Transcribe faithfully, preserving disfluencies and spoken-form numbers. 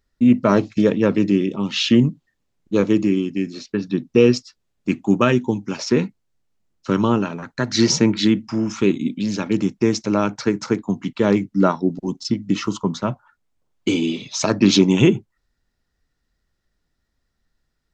Il paraît qu'il y a- il y avait des, en Chine, il y avait des, des espèces de tests, des cobayes qu'on plaçait. Vraiment, la, la quatre G, cinq G, pour faire, ils avaient des tests là très, très compliqués avec de la robotique, des choses comme ça. Et ça a dégénéré.